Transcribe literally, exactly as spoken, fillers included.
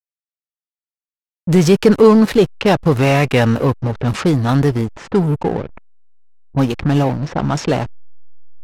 Det gick en ung flicka på vägen upp mot en skinande vit storgård. Hon gick med långsamma släp.